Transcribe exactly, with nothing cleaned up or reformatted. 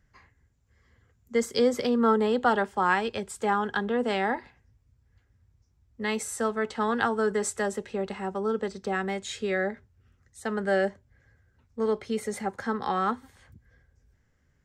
This is a Monet butterfly. It's down under there. Nice silver tone, although this does appear to have a little bit of damage here. Some of the little pieces have come off.